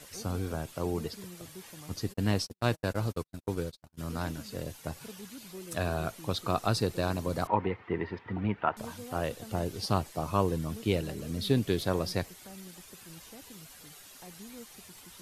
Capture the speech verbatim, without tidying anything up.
se on hyvä, että uudistetaan. Mutta sitten näissä taiteen rahoituksen kuvioissa on aina se, että ää, koska asioita ei aina voida objektiivisesti mitata tai, tai saattaa hallinnon kielelle, niin syntyy sellaisia